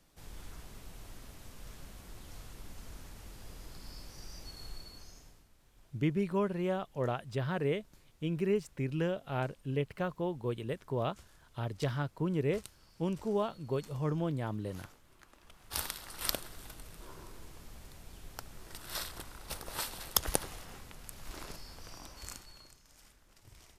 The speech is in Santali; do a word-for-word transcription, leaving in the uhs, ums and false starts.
ᱵᱤᱵᱤᱜᱚᱲ ᱨᱮᱭᱟᱜ ᱚᱲᱟᱜ ᱡᱟᱦᱟᱸᱨᱮ ᱤᱝᱨᱮᱡᱽ ᱛᱤᱨᱞᱟᱹ ᱟᱨ ᱞᱮᱴᱠᱟ ᱠᱚ ᱜᱚᱡ ᱞᱮᱫ ᱠᱚᱣᱟ ᱟᱨ ᱡᱟᱦᱟᱸ ᱠᱩᱧᱨᱮ ᱩᱱᱠᱩᱣᱟᱜ ᱜᱚᱡ ᱦᱚᱲᱢᱚ ᱧᱟᱢ ᱞᱮᱱᱟ ᱾